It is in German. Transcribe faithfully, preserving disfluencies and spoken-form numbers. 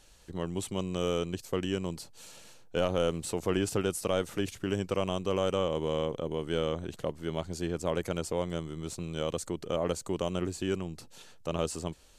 Ich meine, muss man äh, nicht verlieren und ja, ähm, so verlierst halt jetzt drei Pflichtspiele hintereinander leider, aber, aber wir, ich glaube, wir machen sich jetzt alle keine Sorgen. Wir müssen ja das gut, alles gut analysieren und dann heißt es am